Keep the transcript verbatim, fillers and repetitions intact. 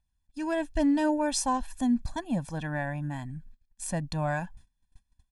"You would have been no worse off than plenty of literary men," said Dora.